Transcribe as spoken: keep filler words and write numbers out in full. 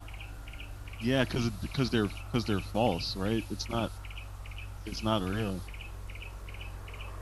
Yeah, because because they're because they're false, right? It's not it's not real.